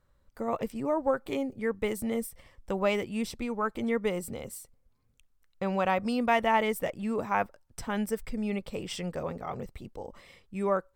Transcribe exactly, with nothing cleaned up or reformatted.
Girl, if you are working your business the way that you should be working your business, and what I mean by that is that you have tons of communication going on with people. You are